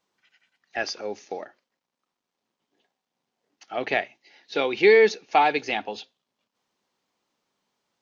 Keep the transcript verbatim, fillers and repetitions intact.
S O four. Okay, so here's five examples.